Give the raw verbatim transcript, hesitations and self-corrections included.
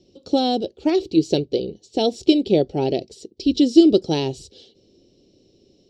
club, craft you something, sell skincare products, teach a Zumba class,